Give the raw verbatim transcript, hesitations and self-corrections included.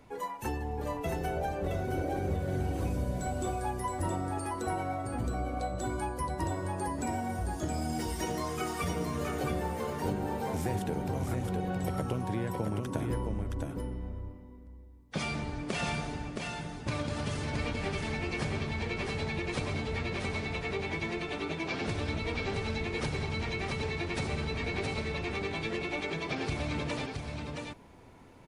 Δεύτερο πρόγραμμα, εκατόν τρία κόμμα επτά.